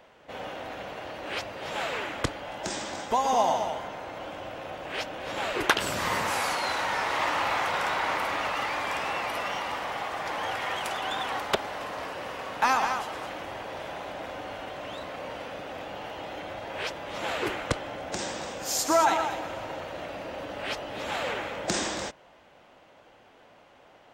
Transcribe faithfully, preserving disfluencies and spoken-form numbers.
Ball. Out. Strike.